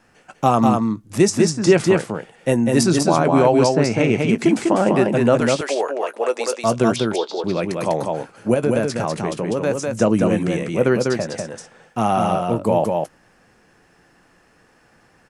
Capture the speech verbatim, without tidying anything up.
Um, um, this, this is different, different. And, and this, is, this why is why we always, we always say, hey, if you, if you can, can find, find another, another sport, like one of these other, other sports, sports we like, we like to call them, whether, whether that's college baseball, whether that's W N B A, whether it's tennis, uh, or golf,